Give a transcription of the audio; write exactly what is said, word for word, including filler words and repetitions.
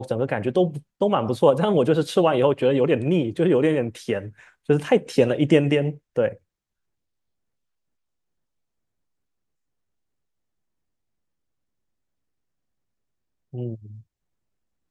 整个感觉都都蛮不错，但我就是吃完以后觉得有点腻，就是有点点甜，就是太甜了一点点。对。嗯。